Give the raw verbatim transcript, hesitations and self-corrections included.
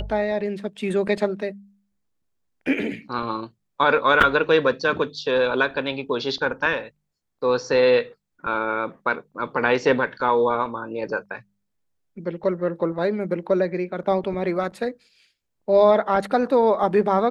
जाता है यार इन सब चीजों के चलते। हाँ, और और अगर कोई बच्चा कुछ अलग करने की कोशिश करता है तो उसे अ, पर, पढ़ाई से भटका हुआ मान लिया जाता है। बिल्कुल बिल्कुल भाई, मैं बिल्कुल एग्री करता हूँ तुम्हारी बात से। और आजकल तो अभिभावक